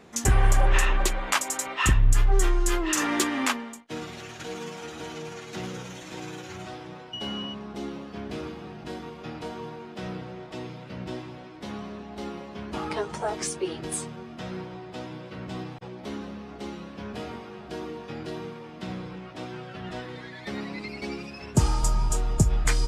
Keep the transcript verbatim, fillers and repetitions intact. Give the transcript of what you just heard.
Complex beats.